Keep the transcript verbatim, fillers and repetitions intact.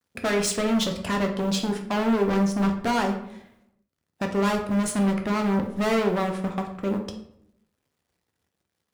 Very strange that Character-in-Chief only wants not die, but like Missus McDonald very well for heartbreak.